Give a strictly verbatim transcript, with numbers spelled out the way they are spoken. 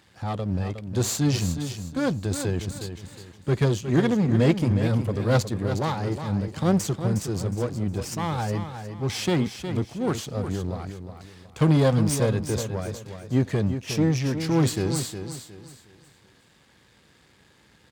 how to make decisions, good decisions, because you're going to be making them for the rest of your life, and the consequences of what you decide will shape the course of your life. Tony Evans said it this way: you can choose your choices,